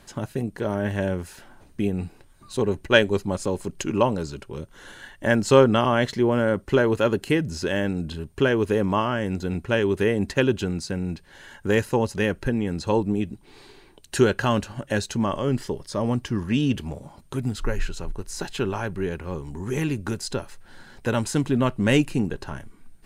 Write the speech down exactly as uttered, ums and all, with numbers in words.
I think I have been sort of playing with myself for too long, as it were. And so now I actually want to play with other kids and play with their minds and play with their intelligence and their thoughts, their opinions, hold me to account as to my own thoughts. I want to read more. Goodness gracious, I've got such a library at home, really good stuff, that I'm simply not making the time.